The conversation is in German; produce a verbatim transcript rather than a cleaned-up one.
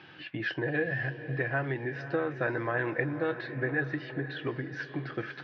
Wie schnell Herr der Herr Minister seine Meinung ändert, wenn er sich mit Lobbyisten trifft.